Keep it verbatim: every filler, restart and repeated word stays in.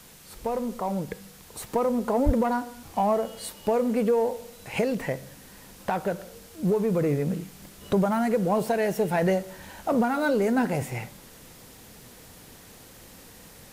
Sperm count sperm count बढ़ा और sperm की जो हेल्थ है, ताकत, वो भी बढ़ी हुई मिली। तो बनाना के बहुत सारे ऐसे फायदे हैं। अब बनाना लेना कैसे है?